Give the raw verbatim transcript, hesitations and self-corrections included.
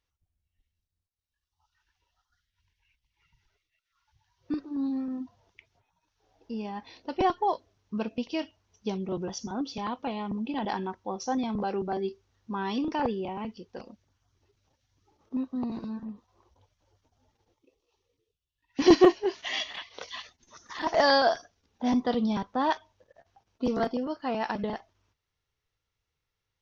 Mm-mm. Iya, tapi aku berpikir jam dua belas malam siapa ya? Mungkin ada anak kosan yang baru balik main kali ya gitu. Mm-mm. Eh, dan ternyata tiba-tiba kayak ada